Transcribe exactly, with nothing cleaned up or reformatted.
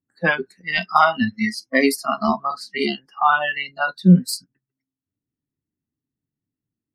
Cook Island is based on almost entirely no tourism.